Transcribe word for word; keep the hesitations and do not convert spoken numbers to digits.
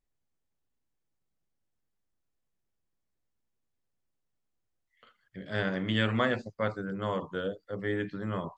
Eh, Emilia Romagna fa parte del nord? eh? Avevi detto di no.